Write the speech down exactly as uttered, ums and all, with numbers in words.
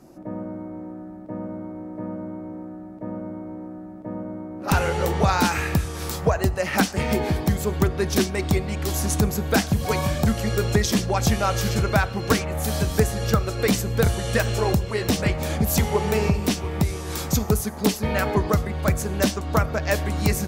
I don't know why. Why did that happen? Use of religion, making ecosystems evacuate. Nuclear vision, watching our children evaporate. It's in the visage on the face of every death row inmate. It's you and me. So listen closely now, for every fight's an anthem, for every year's a